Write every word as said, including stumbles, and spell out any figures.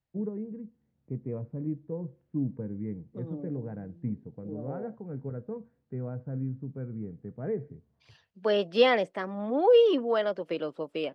Puro, Ingrid, que te va a salir todo súper bien. Eso te lo garantizo. Cuando lo hagas con el corazón, te va a salir súper bien. ¿Te parece? Pues, Jan, está muy buena tu filosofía.